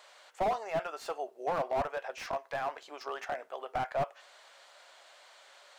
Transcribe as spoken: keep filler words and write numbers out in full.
Following the end of the Civil War, a lot of it had shrunk down, but he was really trying to build it back up.